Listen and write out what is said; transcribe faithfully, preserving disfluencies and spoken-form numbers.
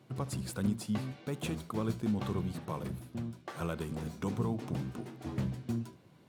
čerpacích stanicích pečeť kvality motorových paliv. Hledejte dobrou pumpu.